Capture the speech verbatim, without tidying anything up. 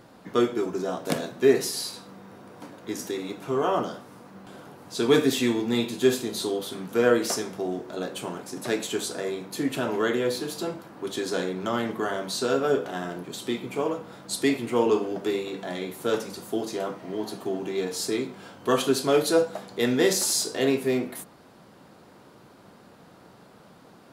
boat builders out there, this is the Piranha. So with this you will need to just install some very simple electronics. It takes just a two channel radio system, which is a nine gram servo, and your speed controller. Speed controller will be a thirty to forty amp water cooled E S C. Brushless motor. In this, anything